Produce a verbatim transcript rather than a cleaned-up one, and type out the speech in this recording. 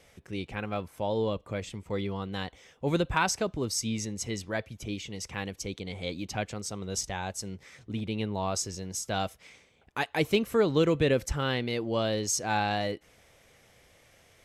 Kind of have a follow-up question for you on that. Over the past couple of seasons, his reputation has kind of taken a hit. You touch on some of the stats and leading in losses and stuff. I, I think for a little bit of time it was uh,